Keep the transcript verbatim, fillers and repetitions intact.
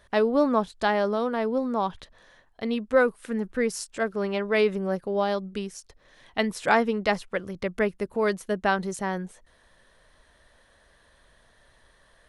I will not die alone, I will not." And he broke from the priest, struggling and raving like a wild beast, and striving desperately to break the cords that bound his hands.